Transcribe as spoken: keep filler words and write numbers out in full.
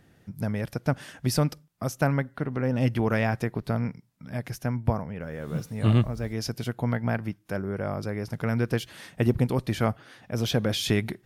nem értettem. Viszont aztán meg körülbelül egy óra játék után elkezdtem baromira élvezni uh-huh. az egészet, és akkor meg már vitt előre az egésznek a lendület, és egyébként ott is a, ez a sebesség